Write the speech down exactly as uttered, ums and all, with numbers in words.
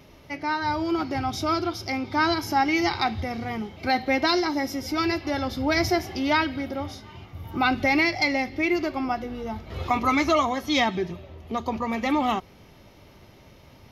de cada uno de nosotros en cada salida al terreno. Respetar las decisiones de los jueces y árbitros. Mantener el espíritu de combatividad. Compromiso de los jueces y árbitros. Nos comprometemos a